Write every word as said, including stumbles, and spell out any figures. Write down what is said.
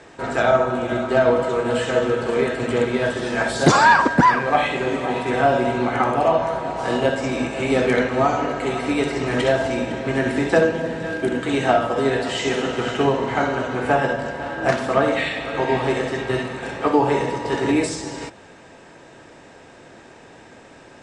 التعاون للدعوة والإرشاد وتوعية الجاليات للإحسان، أن نرحب بكم في هذه المحاضرة التي هي بعنوان كيفية النجاة من الفتن، يلقيها فضيلة الشيخ الدكتور محمد بن فهد الفريح عضو هيئة عضو هيئة التدريس